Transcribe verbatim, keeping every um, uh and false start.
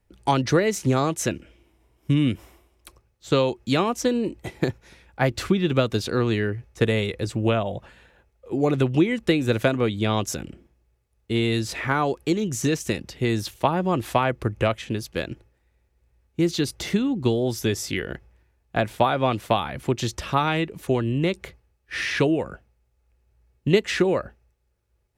Andreas Janssen. Hmm. So Janssen, I tweeted about this earlier today as well. One of the weird things that I found about Janssen is how inexistent his five-on-five production has been. He has just two goals this year at five-on-five, which is tied for Nick Shore. Nick Shore.